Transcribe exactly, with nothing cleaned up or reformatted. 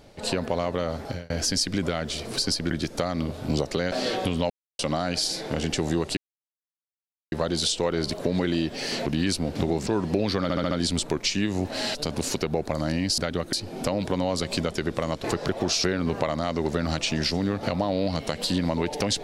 Aqui é uma palavra é, sensibilidade, sensibilidade no, nos atletas, nos novos profissionais. A gente ouviu aqui várias histórias de como ele, turismo, do bom jornalismo esportivo, do futebol paranaense. Então, para nós aqui da T V Paraná, foi precursor do Paraná, do governo Ratinho Júnior. É uma honra estar aqui numa noite tão especial.